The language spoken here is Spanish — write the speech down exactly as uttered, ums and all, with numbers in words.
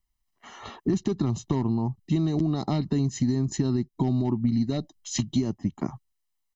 Este trastorno tiene una alta incidencia de comorbilidad psiquiátrica.